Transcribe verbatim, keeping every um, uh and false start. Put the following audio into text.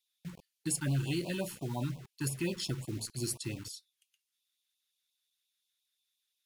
ist eine reelle Form des Geldschöpfungssystems.